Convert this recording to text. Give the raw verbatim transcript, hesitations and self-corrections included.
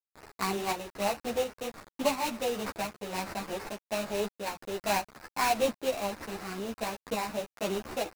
आने वाले प्रयास में देखते बहुत जल्दी इसका खुलासा हो सकता है। देखिए आखिरकार आदित्य और सुहानी का क्या है कनेक्शन।